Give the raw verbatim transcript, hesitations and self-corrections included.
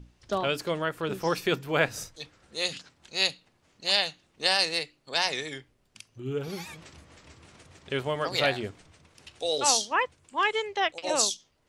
Stop. I was going right for the force field west. Yeah, yeah, yeah, yeah, yeah, yeah. There's one right oh, beside yeah. you. Balls. Oh, what? Why didn't that Balls.